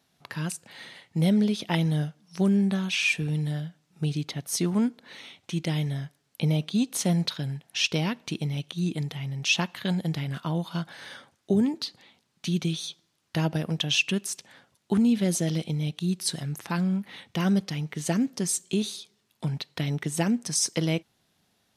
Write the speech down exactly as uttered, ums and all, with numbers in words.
Podcast, nämlich eine wunderschöne Meditation, die deine Energiezentren stärkt, die Energie in deinen Chakren, in deiner Aura und die dich dabei unterstützt, universelle Energie zu empfangen, damit dein gesamtes Ich und dein gesamtes